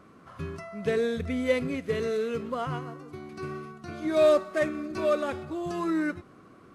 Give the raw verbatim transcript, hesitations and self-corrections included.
del bien y del mal. Yo tengo la culpa.